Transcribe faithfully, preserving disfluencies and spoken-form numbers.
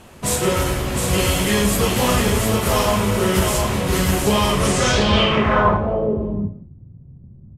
He is the finest of conquerors. You are a